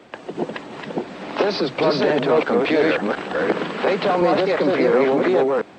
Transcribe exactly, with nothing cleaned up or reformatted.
This is plugged into a computer. They tell me this computer will be at work.